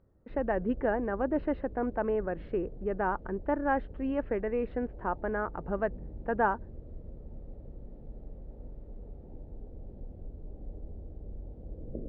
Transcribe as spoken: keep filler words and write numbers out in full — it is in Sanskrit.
षदधिक नवदशशतं तमे वर्षे यदा अन्ताराष्ट्रिय फेडरेशन् स्थापना अभवत् तदा